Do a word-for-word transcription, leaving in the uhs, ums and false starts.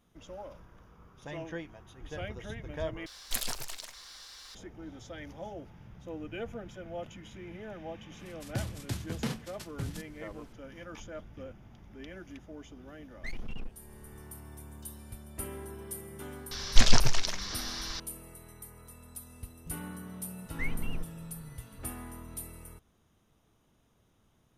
soil. Same so, treatments, except same for the, treatments. The I mean, basically the same hole. So the difference in what you see here and what you see on that one is just the cover and being cover. able to intercept the, the energy force of the raindrops.